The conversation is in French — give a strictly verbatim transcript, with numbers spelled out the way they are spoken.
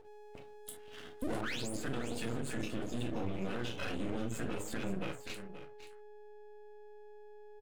Joachim Sebastian fait choisit en hommage à Johann Sebastian Bach.